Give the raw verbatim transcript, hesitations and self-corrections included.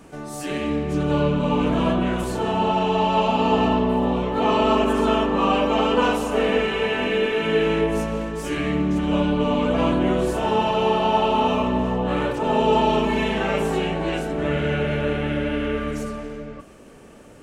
Sing to the Lord a new song, for God is a marvelous things. Sing to the Lord a new song, let all the earth sing His praise.